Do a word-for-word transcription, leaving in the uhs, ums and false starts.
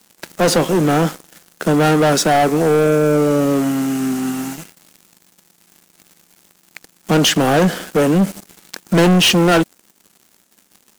was auch immer, können wir einfach sagen, Om. Manchmal, wenn Menschen